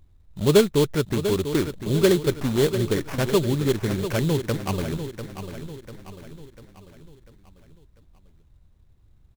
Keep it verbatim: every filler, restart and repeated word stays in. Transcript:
முதல் தோற்றத்தை பொறுத்து உங்களை பற்றிய உங்கள் சக ஊழியர்களின் கண்ணோட்டம் அமையும்.